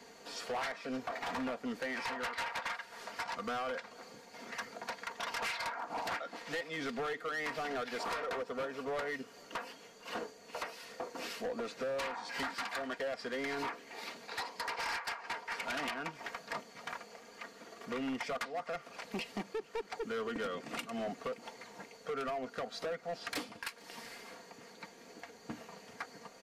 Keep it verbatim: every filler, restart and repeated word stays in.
It's flashing, nothing fancier about it. I didn't use a brake or anything, I just cut it with a razor blade. What this does is keeps the formic acid in, and boom shakalaka. There we go. I'm going to put, put it on with a couple staples.